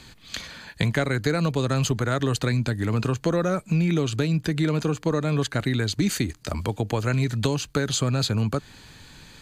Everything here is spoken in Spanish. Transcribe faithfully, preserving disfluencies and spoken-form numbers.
En carretera no podrán superar los treinta kilómetros por hora ni los veinte kilómetros por hora en los carriles bici. Tampoco podrán ir dos personas en un patrullero.